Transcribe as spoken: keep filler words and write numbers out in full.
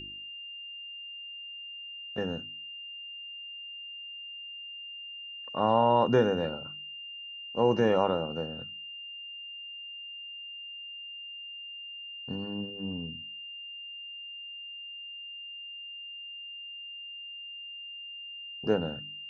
네네. 아, 네네네. 어, 네, 알아요. 네. 음, 네네.